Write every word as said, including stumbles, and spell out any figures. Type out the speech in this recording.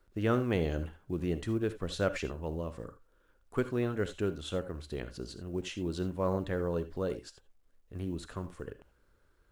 The young man, with the intuitive perception of a lover, quickly understood the circumstances in which he was involuntarily placed, and he was comforted.